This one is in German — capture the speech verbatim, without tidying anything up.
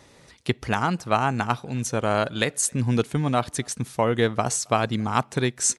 Geplant war nach unserer letzten hundertfünfundachtzigsten Folge, was war die Matrix,